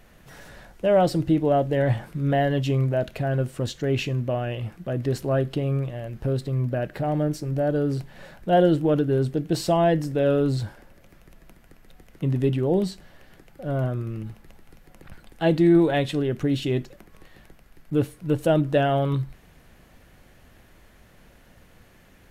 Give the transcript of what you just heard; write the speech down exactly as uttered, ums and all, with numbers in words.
There are some people out there managing that kind of frustration by by disliking and posting bad comments, and that is that is what it is. But besides those individuals, um, I do actually appreciate the the thumb down